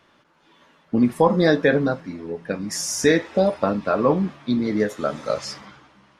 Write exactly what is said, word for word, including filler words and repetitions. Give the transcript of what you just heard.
Uniforme alternativo: camiseta, pantalón y medias blancas.